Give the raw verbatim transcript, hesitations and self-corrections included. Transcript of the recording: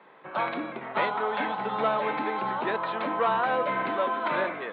Ain't no use allowing things to get you riled. Love is in here.